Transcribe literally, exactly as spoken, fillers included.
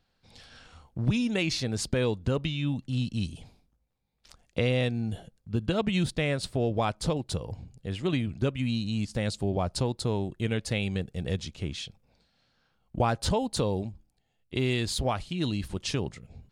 We Nation is spelled W E E. And the W stands for Watoto. It's really W E E stands for Watoto Entertainment and Education. Watoto is Swahili for children.